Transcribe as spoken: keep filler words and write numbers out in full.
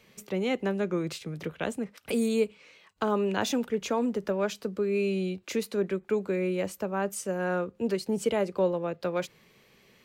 В стране это намного лучше, чем в двух разных. И эм, нашим ключом для того, чтобы чувствовать друг друга и оставаться... Ну, то есть не терять голову от того, что